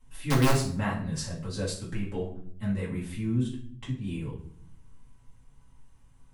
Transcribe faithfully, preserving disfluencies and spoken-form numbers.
Furious madness had possessed the people, and they refused to yield.